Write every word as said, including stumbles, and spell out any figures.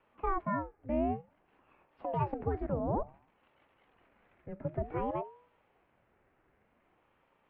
펴서 늘 준비하신 포즈로 늘 포토 타임을